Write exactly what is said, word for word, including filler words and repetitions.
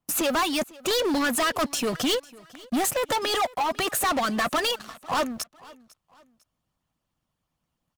सेवा यति मजाको थियो कि यसले त मेरो अपेक्षा भन्दा पनि